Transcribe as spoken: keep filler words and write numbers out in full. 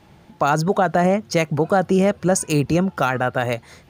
Passbook आता है, cheque book आती है, प्लस एटीएम कार्ड आता है।